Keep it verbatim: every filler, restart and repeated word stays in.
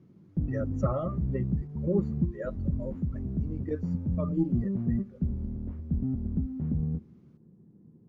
Der Zar legte großen Wert auf ein inniges Familienleben.